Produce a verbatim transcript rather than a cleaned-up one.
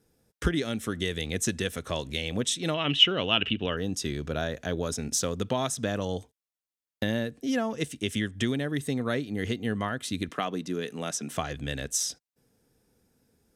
pretty unforgiving. It's a difficult game, which, you know, I'm sure a lot of people are into, but I, I wasn't. So the boss battle, uh, you know, if if you're doing everything right and you're hitting your marks, you could probably do it in less than five minutes.